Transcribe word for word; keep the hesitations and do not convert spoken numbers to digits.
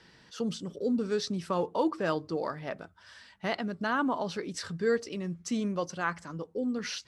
soms nog onbewust niveau ook wel doorhebben. Hè, en met name als er iets gebeurt in een team wat raakt aan de onderste